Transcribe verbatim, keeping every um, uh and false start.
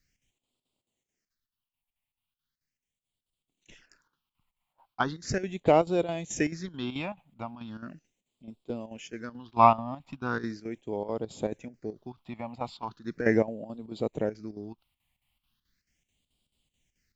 A gente saiu de casa era às seis e meia da manhã, então chegamos lá antes das oito horas, sete e um pouco. Tivemos a sorte de pegar um ônibus atrás do outro.